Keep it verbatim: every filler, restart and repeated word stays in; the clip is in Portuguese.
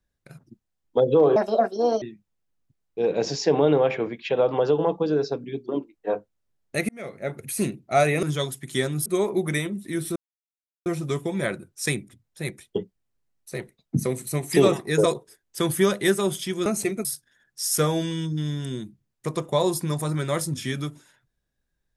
Mas ô, Eu vi, eu vi. eh, essa semana eu acho, eu vi que tinha dado mais alguma coisa dessa briga do lembro o que que era. É que, meu, é, tipo assim, a Arena nos jogos pequenos, do, o Grêmio e o seu torcedor como merda. Sempre, sempre, sempre. São, são Sim, filas exau, são fila exaustivas, sempre são hum, protocolos que não fazem o menor sentido.